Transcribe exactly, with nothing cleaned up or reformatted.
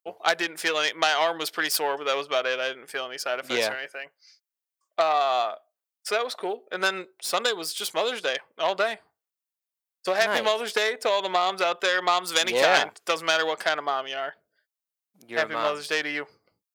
I didn't feel any. My arm was pretty sore, but that was about it. I didn't feel any side effects yeah. or anything. Uh, so that was cool. And then Sunday was just Mother's Day all day. So happy nice. Mother's Day to all the moms out there. Moms of any yeah. kind. Doesn't matter what kind of mom you are. You're happy Mother's Day to you.